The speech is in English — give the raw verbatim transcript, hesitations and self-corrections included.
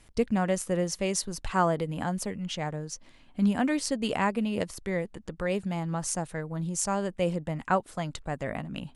Dick noticed that his face was pallid in the uncertain shadows, and he understood the agony of spirit that the brave man must suffer when he saw that they had been outflanked by their enemy.